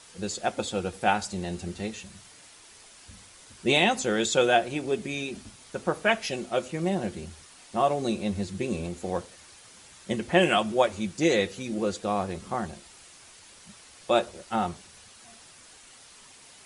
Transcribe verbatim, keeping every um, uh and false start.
this episode of fasting and temptation? The answer is so that he would be the perfection of humanity, not only in his being, for independent of what he did, he was God incarnate. But um,